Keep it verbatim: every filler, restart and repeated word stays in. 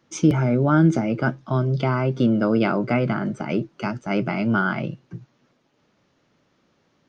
次喺灣仔吉安街見到有雞蛋仔格仔餅賣